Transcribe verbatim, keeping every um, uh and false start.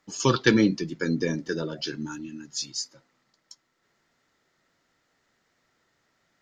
Fu fortemente dipendente dalla Germania nazista.